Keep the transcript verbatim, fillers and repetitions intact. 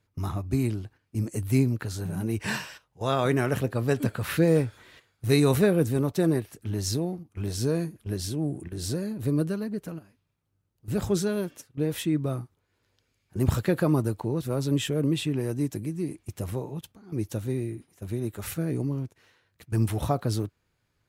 מהביל, עם עדים כזה, ואני, וואו, הנה הולך לקבל את הקפה, והיא עוברת ונותנת לזו, לזה, לזו, לזה, ומדלגת עליי. וחוזרת לאיפה שהיא באה. אני מחכה כמה דקות, ואז אני שואל מישהי לידי, תגידי, היא תבוא עוד פעם? היא תביא, היא תביא לי קפה? היא אומרת, במבוכה כזאת,